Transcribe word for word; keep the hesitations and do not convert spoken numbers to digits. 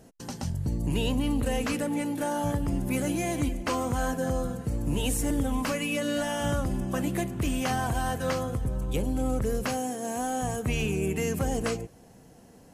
நீ நின்ற இடம் என்றால் விலையேறி போகாதோ, நீ செல்லும் வழியெல்லாம் பனிக்கட்டியாகாதோ, என்னோடு வா வீடு வரை